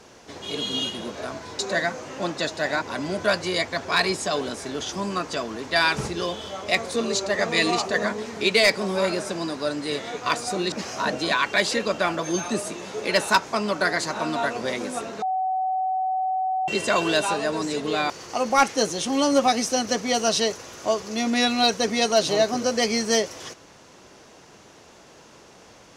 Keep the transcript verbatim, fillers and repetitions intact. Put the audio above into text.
এরকম বিক্রি করতাম টাকা পঞ্চাশ টাকা। আর মোটা যে একটা পারি চাউল ছিল সন্না চাউল, এটা আর ছিল একচল্লিশ টাকা বিয়াল্লিশ টাকা, এটা এখন হয়ে গেছে মনে করেন যে আটচল্লিশ। আর যে আঠাইশের কথা আমরা বলতেছি এটা ছাপ্পান্ন টাকা সাতান্ন টাকা হয়ে গেছে। চাউল আছে যেমন এগুলা আরো বাড়তেছে। শুনলাম যে পাকিস্তানেতে পেঁয়াজ আসে, নিউ মিয়ানমারেতে পেঁয়াজ আসে, এখন তো দেখি যে